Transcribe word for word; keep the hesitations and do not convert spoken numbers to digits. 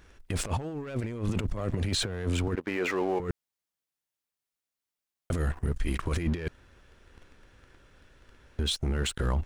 if the whole revenue of the department he serves were to be his reward, never repeat what he did. This the nurse girl.